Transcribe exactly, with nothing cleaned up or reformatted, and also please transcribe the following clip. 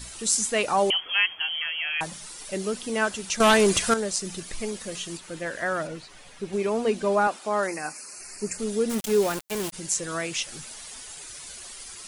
just as they always had, and looking out to try and turn us into pincushions for their arrows if we'd only go out far enough, which we wouldn't do on any consideration.